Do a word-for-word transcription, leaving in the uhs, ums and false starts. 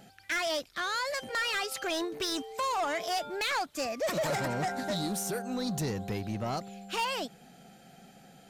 I ate all of my ice cream before it melted. Oh, you certainly did, Baby Bop. Hey!